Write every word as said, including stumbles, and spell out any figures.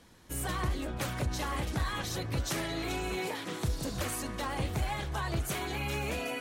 Любовь качает наши качели, туда-сюда и вверх полетели.